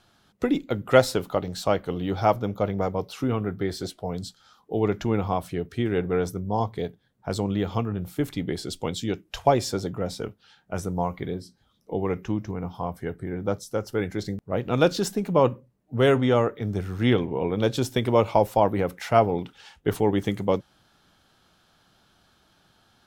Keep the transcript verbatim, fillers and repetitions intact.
pretty aggressive cutting cycle. You have them cutting by about three hundred basis points over a two and a half year period, whereas the market has only one hundred fifty basis points. So you're twice as aggressive as the market is over a two, two and a half year period. That's, that's very interesting, right? Now let's just think about where we are in the real world, and let's just think about how far we have traveled before we think about